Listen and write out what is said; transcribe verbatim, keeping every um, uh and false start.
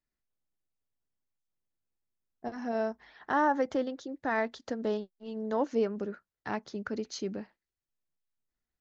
Aham. Ah, vai ter Linkin Park também em novembro, aqui em Curitiba.